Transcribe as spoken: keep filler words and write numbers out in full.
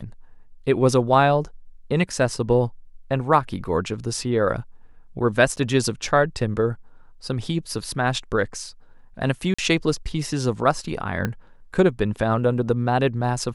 It was a wild, inaccessible, and rocky gorge of the Sierra, where vestiges of charred timber, some heaps of smashed bricks, and a few shapeless pieces of rusty iron could have been found under the matted mass of